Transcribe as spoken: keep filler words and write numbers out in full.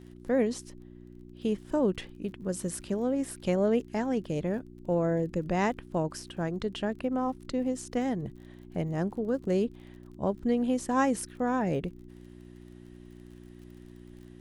First, he thought it was a skillery scalery alligator or the bad fox trying to drag him off to his den, and Uncle Wiggily, opening his eyes, cried,